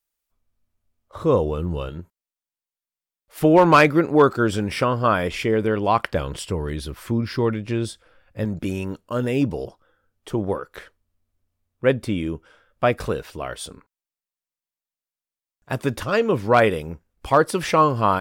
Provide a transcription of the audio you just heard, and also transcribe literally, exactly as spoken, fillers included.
贺文文. Four migrant workers in Shanghai share their lockdown stories of food shortages and being unable to work. Read to you by Cliff Larson. At the time of writing, parts of Shanghai